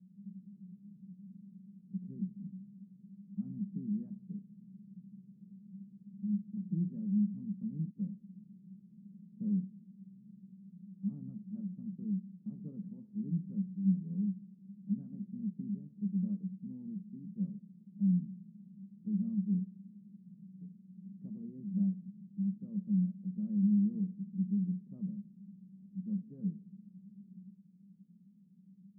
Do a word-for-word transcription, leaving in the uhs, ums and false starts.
occasionally, unenthusiastic. And enthusiasm comes from interest. So I must have some sort of, I've got a colossal interest in the world, and that makes me enthusiastic about the smallest details. Um, for example, a couple of years back, myself and a, a guy in New York who did this cover, Josh Joes,